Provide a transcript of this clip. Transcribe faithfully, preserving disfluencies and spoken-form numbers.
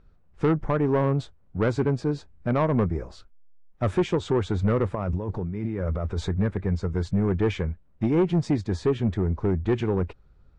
third-party loans, residences, and automobiles. Official sources notified local media about the significance of this new addition, the agency's decision to include digital